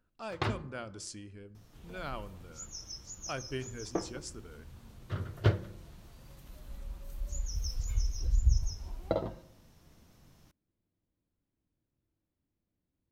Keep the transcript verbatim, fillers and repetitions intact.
I come down to see him now and then. I've been here since yesterday.